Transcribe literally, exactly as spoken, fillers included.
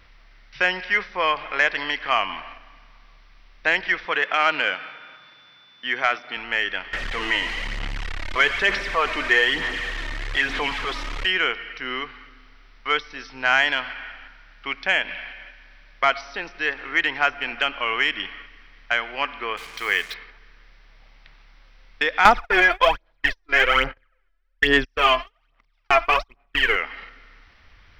Thank you for letting me come. Thank you for the honor you has been made to me. Our text for today is from First Peter two, verses nine to ten. But since the reading has been done already, I won't go to it. The author of this letter is uh, Apostle Peter.